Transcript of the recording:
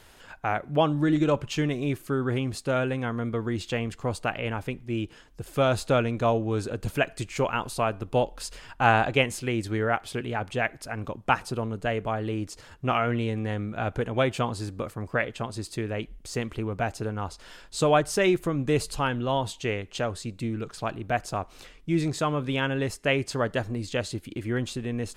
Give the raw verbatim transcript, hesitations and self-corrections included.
Uh, one really good opportunity through Raheem Sterling. I remember Reece James crossed that in. I think the, the first Sterling goal was a deflected shot outside the box. Uh, against Leeds, we were absolutely abject and got battered on the day by Leeds, not only in them uh, putting away chances, but from creative chances too. They simply were better than us. So I'd say from this time last year, Chelsea do look slightly better. Using some of the analyst data, I definitely suggest if, if you're interested in this,